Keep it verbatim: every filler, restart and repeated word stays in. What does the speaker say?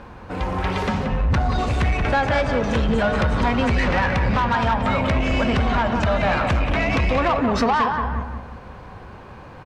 咱在一起第一个要求彩礼五十万，爸妈要不，我得给他一个交代啊。多少？五十万？